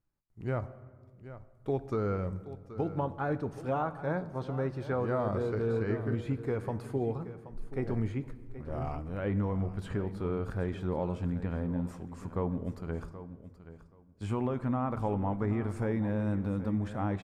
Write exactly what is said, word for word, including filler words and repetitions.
Ja, ja. Tot, uh, tot uh, Botman uit op wraak, hè? Was een beetje zo ja, de, de, de, de muziek uh, van tevoren. Ketelmuziek. Ja, enorm op het schild uh, gehezen door alles en iedereen en volkomen onterecht. Het is wel leuk en aardig allemaal. Bij Heerenveen, uh, dan moest Ajax